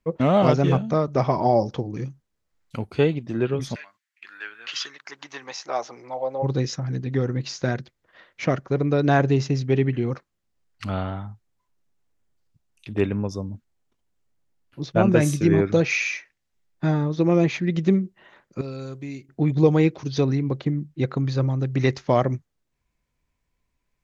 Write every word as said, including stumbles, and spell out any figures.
Ha, hadi Bazen ya. hatta daha A altı oluyor. Okey, gidilir o Güzel. zaman. Gidilebilir. Kesinlikle gidilmesi lazım. Nova Norda'yı sahnede görmek isterdim. Şarkılarını da neredeyse ezbere biliyorum. Ha, gidelim o zaman. O Ben zaman de ben gideyim hatta seviyorum. ş- ha, o zaman ben şimdi gideyim e, bir uygulamayı kurcalayayım bakayım yakın bir zamanda bilet var mı?